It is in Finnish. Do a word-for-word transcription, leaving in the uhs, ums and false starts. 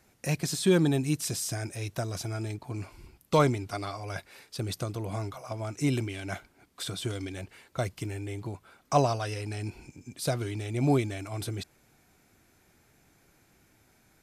ehkä se syöminen itsessään ei tällaisena niin kuin toimintana ole se, mistä on tullut hankalaa, vaan ilmiönä se syöminen, kaikkinen niin kuin alalajeineen, sävyineen ja muineen on se, mistä